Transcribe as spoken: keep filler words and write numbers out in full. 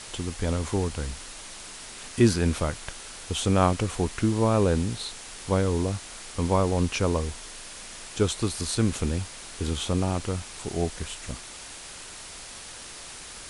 to the pianoforte, is in fact a sonata for two violins, viola and violoncello, just as the symphony is a sonata for orchestra.